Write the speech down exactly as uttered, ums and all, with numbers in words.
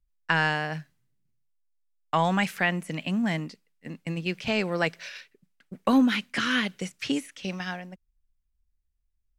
uh, all my friends in England, in, in the U K, were like, oh my God, this piece came out in the